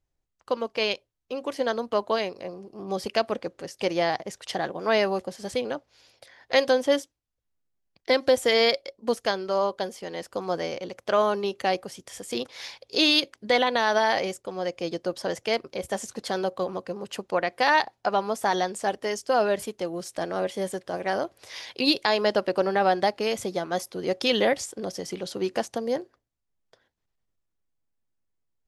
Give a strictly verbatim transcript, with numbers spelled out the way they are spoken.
como que incursionando un poco en, en música porque pues quería escuchar algo nuevo y cosas así, ¿no? Entonces empecé buscando canciones como de electrónica y cositas así. Y de la nada es como de que YouTube, ¿sabes qué? Estás escuchando como que mucho por acá. Vamos a lanzarte esto a ver si te gusta, ¿no? A ver si es de tu agrado. Y ahí me topé con una banda que se llama Studio Killers. No sé si los ubicas también.